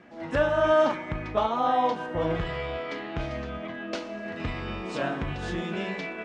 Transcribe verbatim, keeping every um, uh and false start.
的暴风，想起你